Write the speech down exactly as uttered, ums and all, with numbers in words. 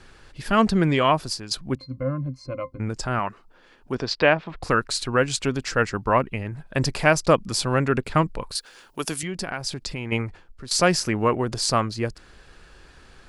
He found him in the offices which the Baron had set up in the town, with a staff of clerks to register the treasure brought in and to cast up the surrendered account books, with a view to ascertaining precisely what were the sums yet.